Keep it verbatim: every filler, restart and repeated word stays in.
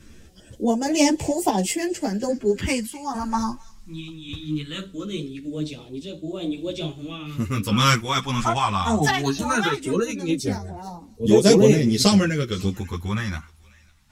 我们连普法宣传都不配做了吗？你你你来国内你给我讲，你在国外你给我讲什么？怎么在国外不能说话了？啊、我现在在国内给你讲了。有在国内，你上面那个搁国国国内呢？